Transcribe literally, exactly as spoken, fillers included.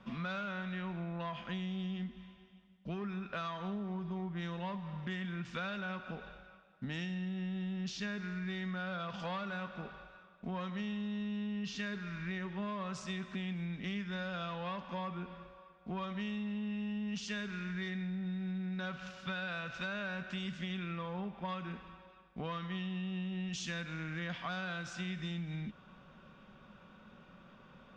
الرحمن الرحيم قل أعوذ برب الفلق من شر ما خلق ومن شر غاسق إذا وقب ومن شر النفاثات في العقد ومن شر حاسد